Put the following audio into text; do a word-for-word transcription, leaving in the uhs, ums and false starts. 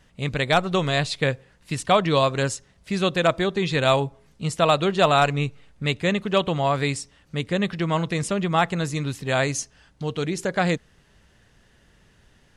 empregada doméstica, fiscal de obras, fisioterapeuta em geral, instalador de alarme, mecânico de automóveis, mecânico de manutenção de máquinas industriais, motorista carreteiro.